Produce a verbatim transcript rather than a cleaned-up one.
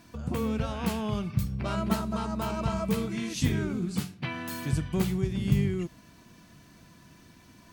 Put on my, my, my, my, my boogie shoes. Just a boogie with you.